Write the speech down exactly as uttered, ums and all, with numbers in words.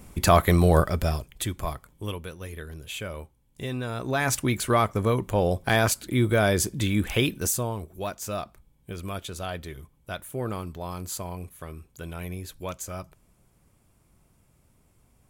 Be talking more about Tupac a little bit later in the show. In uh, last week's Rock the Vote poll, I asked you guys, do you hate the song What's Up as much as I do? That Four Non Blondes song from the nineties, What's Up?